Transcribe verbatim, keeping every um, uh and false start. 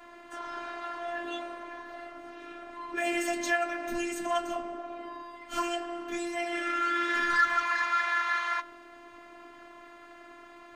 Ladies and gentlemen, please welcome Hot Beat.